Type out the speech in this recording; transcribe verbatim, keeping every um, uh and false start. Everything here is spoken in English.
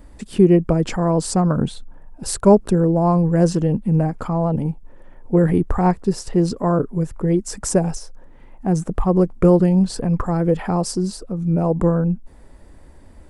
executed by Charles Summers, a sculptor long resident in that colony, where he practiced his art with great success, as the public buildings and private houses of Melbourne